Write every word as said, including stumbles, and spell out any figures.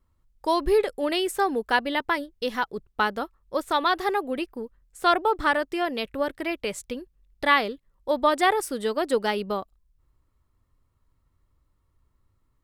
Covid ଉଣେଇଶ ମୁକାବିଲା ପାଇଁ ଏହା ଉତ୍ପାଦ ଓ ସମାଧାନଗୁଡ଼ିକୁ ସର୍ବଭାରତୀୟ ନେଟୱର୍କରେ ଟେଷ୍ଟିଂ, ଟ୍ରାଏଲ ଓ ବଜାର ସୁଯୋଗ ଯୋଗାଇବ ।